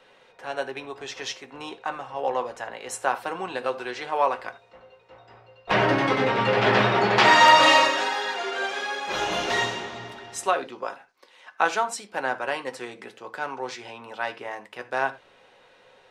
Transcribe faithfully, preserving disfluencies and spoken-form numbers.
تانا دەبین بۆ پێشکەشکردنی ئەم هەواڵە بەتانە. ئێستا فەرموون لەگەڵ درێژی هەواڵەکان. سلاوی دووبارە. ئاژانسی پەنابەرای نەتەوەیەکگرتووەکان ڕۆژی هەینی ڕایگەیاند کە بە